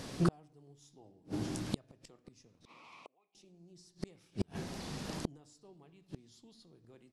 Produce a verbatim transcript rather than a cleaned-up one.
каждому слову. Я подчеркиваю еще раз. Очень неспешно. На сто молитв Иисусовой, говорит